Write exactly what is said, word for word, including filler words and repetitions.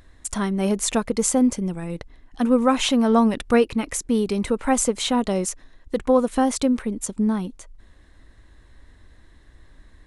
This time they had struck a descent in the road and were rushing along at breakneck speed into oppressive shadows that bore the first imprints of night.